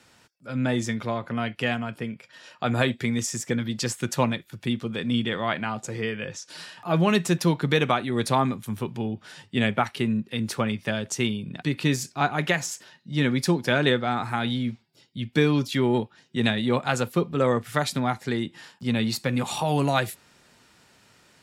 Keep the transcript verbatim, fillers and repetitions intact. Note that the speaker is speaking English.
Amazing, Clark. And again, I think I'm hoping this is going to be just the tonic for people that need it right now to hear this. I wanted to talk a bit about your retirement from football, you know, back in, in twenty thirteen, because I, I guess, you know, we talked earlier about how you you build your, you know, your as a footballer or a professional athlete, you know, you spend your whole life